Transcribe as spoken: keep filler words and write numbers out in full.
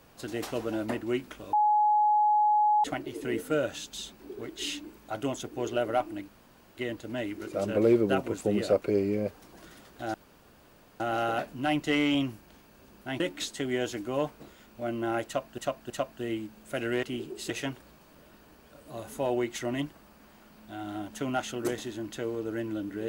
Saturday club and a midweek club. twenty-three firsts, which I don't suppose will ever happen again to me. But, it's unbelievable uh, that performance up here, yeah. Uh, uh, nineteen ninety-six, two years ago, when I topped the top the top the Federation session, uh, four weeks running, uh, two national races and two other inland races.